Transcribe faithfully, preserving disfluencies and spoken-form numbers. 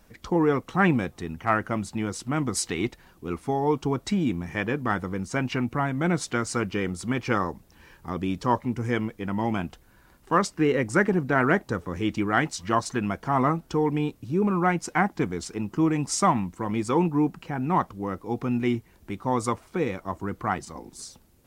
electoral climate in CARICOM's newest member state will fall to a team headed by the Vincentian Prime Minister Sir James Mitchell. I'll be talking to him in a moment. First, the Executive Director for Haiti Rights, Jocelyn McCalla, told me human rights activists, including some from his own group, cannot work openly because of fear of reprisals.